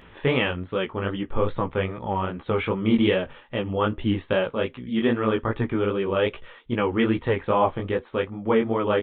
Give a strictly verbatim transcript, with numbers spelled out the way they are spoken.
fans, like whenever you post something on social media and one piece that like you didn't really particularly like, you know, really takes off and gets like way more likes